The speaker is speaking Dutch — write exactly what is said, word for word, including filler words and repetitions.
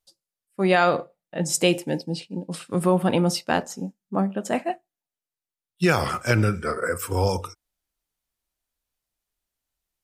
voor jou een statement misschien, of een vorm van emancipatie. Mag ik dat zeggen? Ja, en uh, vooral ook